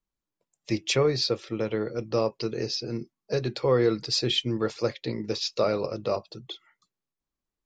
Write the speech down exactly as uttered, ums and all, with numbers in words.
The choice of letter adopted is an editorial decision reflecting the style adopted.